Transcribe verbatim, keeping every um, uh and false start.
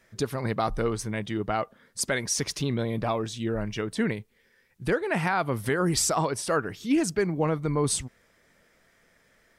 differently about those than I do about spending sixteen million dollars a year on Joe Thuney. They're going to have a very solid starter. He has been one of the most